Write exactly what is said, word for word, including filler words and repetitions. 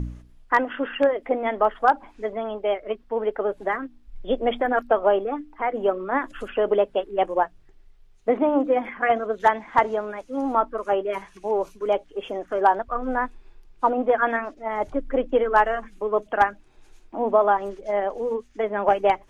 Һәм шушы көннән башлап безнең инде республикабызда җитмештән артык гаилә һәр елны шушы бүләккә ия була. Безнең инде районыбыздан һәр елны иң матур гаилә бу бүләк өчен сайланып алына. Һәм инде аның төп критерийлары булып тора. Ул бала, ул безнең гаилә